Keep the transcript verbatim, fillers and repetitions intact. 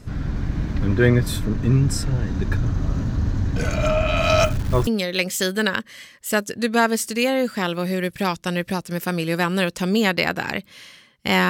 I'm doing this from inside the car. Finger längs sidorna. Så att du behöver studera dig själv och hur du pratar när du pratar med familj och vänner och ta med det där. Eh,